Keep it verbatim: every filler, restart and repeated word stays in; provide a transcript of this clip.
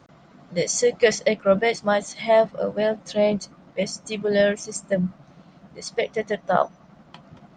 The circus acrobats must have a well-trained vestibular system, the spectator thought.